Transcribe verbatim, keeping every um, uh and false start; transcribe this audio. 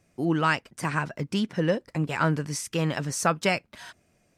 all like to have a deeper look and get under the skin of a subject.